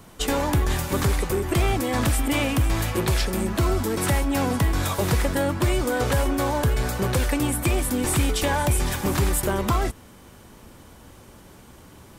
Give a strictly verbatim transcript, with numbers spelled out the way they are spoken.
Но только бы время быстрей и больше не думать о нем. О, как это было давно, но только не здесь, не сейчас. Мы были с тобой.